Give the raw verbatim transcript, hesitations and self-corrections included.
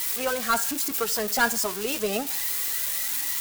he only has fifty percent chances of living,